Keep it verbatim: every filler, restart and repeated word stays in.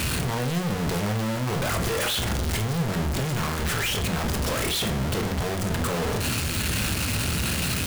Well, you know, they only knew about this, and you were big on for sticking up the place and getting hold of the gold.